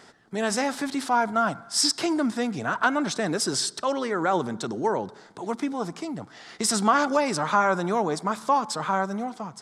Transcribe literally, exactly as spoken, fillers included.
I mean, Isaiah fifty-five nine, this is kingdom thinking. I, I understand this is totally irrelevant to the world, but we're people of the kingdom. He says, my ways are higher than your ways. My thoughts are higher than your thoughts.